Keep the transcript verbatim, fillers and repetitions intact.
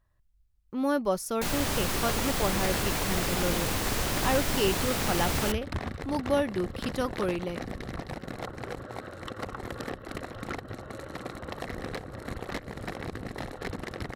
মই বছৰটোৰ শেষতহে পঢ়াৰ সিদ্ধান্ত ল'লো আৰু সেইটোৰ ফলাফলে মোক বৰ দুঃখিত কৰিলে।